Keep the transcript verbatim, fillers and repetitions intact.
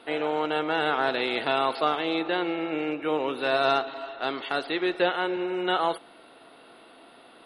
يحملون ما عليها صعيدا جرزا أم حسبت أن